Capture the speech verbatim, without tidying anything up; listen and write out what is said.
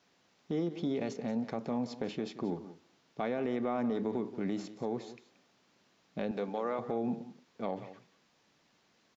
A P S N Katong Special School, Paya Lebar Neighborhood Police Post, and the Moral Home of